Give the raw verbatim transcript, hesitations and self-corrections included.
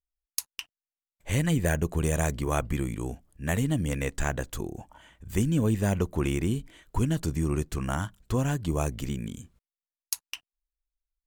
Hena ithandũkũ rĩa rangi wa mbirũirũ na rĩna mĩena ĩtandatũ. Thĩinĩ wa ithandũkũ rĩrĩ kwĩna tũthiũrũrĩ tũna twa rangi wa ngirini.